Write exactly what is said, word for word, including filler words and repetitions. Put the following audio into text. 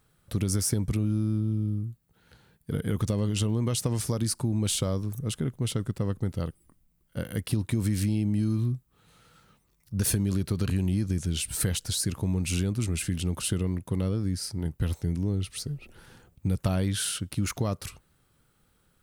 alturas é sempre. Era, era o que eu estava. Já não lembro, acho que estava a falar isso com o Machado. Acho que era com o Machado que eu estava a comentar. Aquilo que eu vivi em miúdo, da família toda reunida e das festas de ser com um monte de gente. Os meus filhos não cresceram com nada disso, nem perto nem de longe, percebes? Natais, aqui os quatro.